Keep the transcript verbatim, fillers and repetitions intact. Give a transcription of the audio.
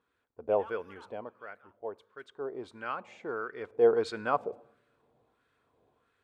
The Belleville News-Democrat reports Pritzker is not sure if there is enough